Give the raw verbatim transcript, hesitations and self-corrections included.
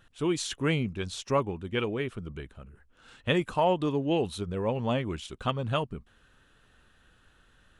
So he screamed and struggled to get away from the big hunter, and he called to the wolves in their own language to come and help him.